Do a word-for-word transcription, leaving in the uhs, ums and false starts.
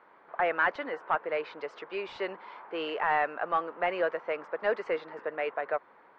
I imagine, is population distribution, the um, among many other things, but no decision has been made by government.